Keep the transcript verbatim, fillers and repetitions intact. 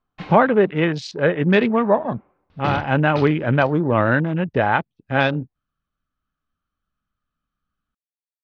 Part of it is uh, admitting we're wrong, uh, and that we and that we learn and adapt and